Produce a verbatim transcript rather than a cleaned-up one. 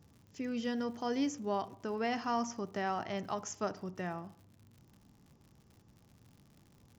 Fusionopolis Walk The Warehouse Hotel and Oxford Hotel